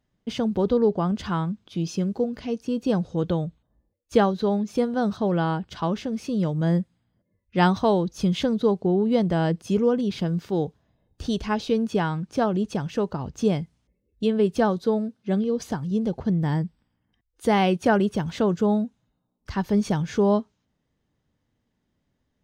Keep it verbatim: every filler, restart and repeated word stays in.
圣伯多禄广场举行公开接见活动。教宗先问候了朝圣信友们，然后请圣座国务院的吉罗利神父替他宣讲教理讲授稿件，因为教宗仍有嗓音的困难。在教理讲授中，他分享说：